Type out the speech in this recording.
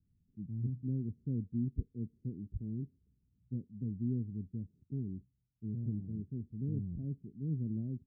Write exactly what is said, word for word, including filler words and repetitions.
Mm-hmm. The snow was so deep at, at certain points that the wheels would just spin and it couldn't go. So there was parts, there was a large